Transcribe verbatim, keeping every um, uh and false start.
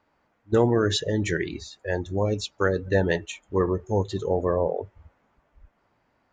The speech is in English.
Numerous injuries and widespread damage were reported overall.